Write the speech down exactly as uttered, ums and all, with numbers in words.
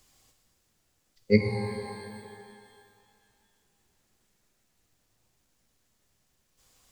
एक